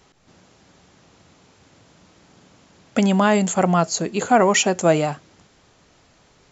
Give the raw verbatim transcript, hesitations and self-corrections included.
понимаю информацию и хорошая твоя